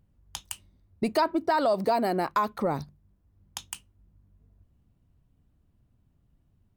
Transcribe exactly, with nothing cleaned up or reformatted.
The capital of Ghana na Accra.